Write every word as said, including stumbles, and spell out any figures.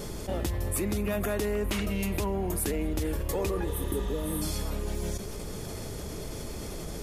Ziningangale vidi vont saigner. Oh,